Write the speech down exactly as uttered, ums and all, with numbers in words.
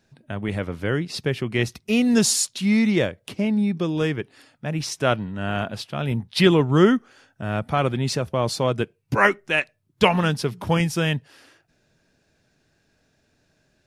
Uh, we have a very special guest in the studio. Can you believe it? Matty Studden, uh, Australian Jillaroo, uh, part of the New South Wales side that broke that dominance of Queensland.